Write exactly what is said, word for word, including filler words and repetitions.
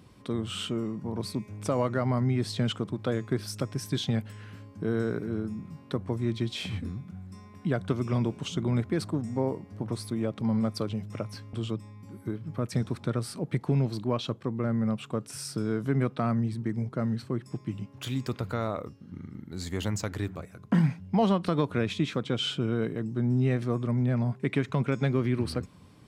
to już po prostu cała gama, mi jest ciężko tutaj jakoś statystycznie to powiedzieć, mhm. jak to wygląda u poszczególnych piesków, bo po prostu ja to mam na co dzień w pracy. Dużo pacjentów teraz, opiekunów zgłasza problemy na przykład z wymiotami, z biegunkami swoich pupili. Czyli to taka zwierzęca grypa jakby. Można to tak określić, chociaż jakby nie wyodrębniono jakiegoś konkretnego wirusa.